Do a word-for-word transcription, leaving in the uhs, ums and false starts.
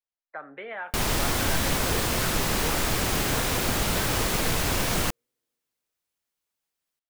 També ha actuat